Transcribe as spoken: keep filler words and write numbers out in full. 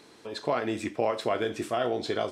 It's quite an easy part to identify once it has